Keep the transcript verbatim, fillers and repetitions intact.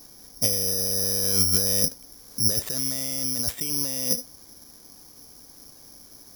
ובעצם מנסים